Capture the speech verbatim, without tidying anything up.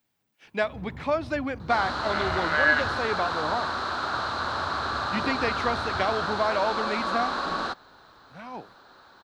Now, because they went back on their word, what does that say about their heart? You think they trust that God will provide all their needs now? No.